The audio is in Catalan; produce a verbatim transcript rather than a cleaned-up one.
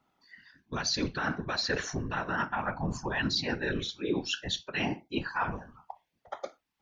La ciutat va ser fundada a la confluència dels rius Spree i Havel.